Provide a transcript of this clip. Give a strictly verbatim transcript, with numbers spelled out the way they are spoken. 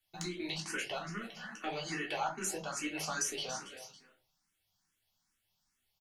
Anliegen nicht verstanden, aber Ihre Daten sind auf jeden Fall sicher.